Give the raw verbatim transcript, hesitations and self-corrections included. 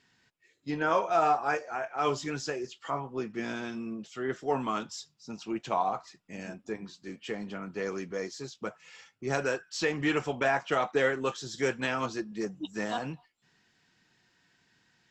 You know, uh, I, I, I was going to say it's probably been three or four months since we talked, and things do change on a daily basis. But you had that same beautiful backdrop there. It looks as good now as it did then.